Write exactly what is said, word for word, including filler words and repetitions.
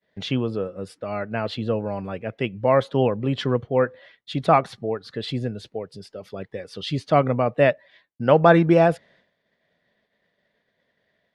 and she was a, a star. Now she's over on like I think Barstool or Bleacher Report. She talks sports because she's into sports and stuff like that. So she's talking about that. Nobody be asking